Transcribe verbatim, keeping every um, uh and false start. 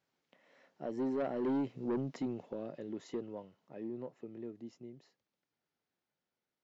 Aziza Ali, Wen Jinhua and Lucien Wang. Are you not familiar with these names?